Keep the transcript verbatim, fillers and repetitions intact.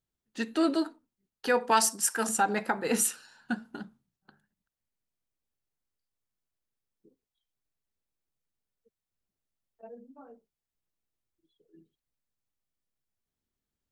De tudo que eu posso descansar minha cabeça.